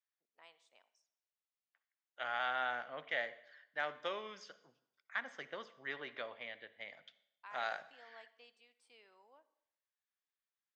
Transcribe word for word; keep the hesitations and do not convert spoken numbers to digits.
Nine Inch Nails. Ah, okay. Now those honestly, those really go hand in hand. I Uh feel like they do too.